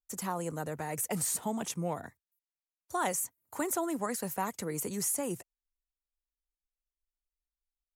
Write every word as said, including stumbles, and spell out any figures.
Italian leather bags, and so much more. Plus, Quince only works with factories that use safe